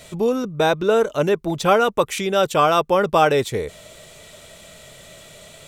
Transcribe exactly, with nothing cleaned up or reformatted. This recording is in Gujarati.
બુલબુલ, બેબ્લર અને પૂંછાળા પક્ષીના ચાળા પણ પાડે છે.